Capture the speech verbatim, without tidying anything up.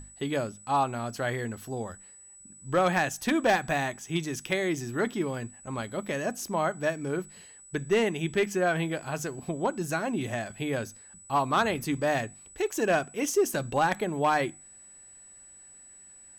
He goes, oh, no, it's right here in the floor. Bro has two backpacks. He just carries his rookie one. I'm like, okay, that's smart, vet move. But then he picks it up, and he goes, I said, well, what design do you have? He goes, oh, mine ain't too bad. Picks it up. It's just a black and white